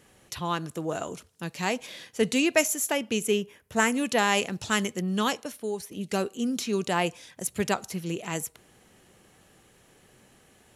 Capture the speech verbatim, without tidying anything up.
time of the world, okay? So do your best to stay busy, plan your day and plan it the night before so that you go into your day as productively as possible.